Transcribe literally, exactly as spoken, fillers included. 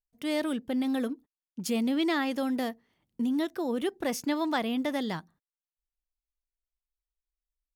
Software ഉൽപ്പന്നങ്ങളും genuine ആയതോണ്ട് നിങ്ങൾക്ക് ഒരു പ്രശ്നവും വരേണ്ടതല്ല.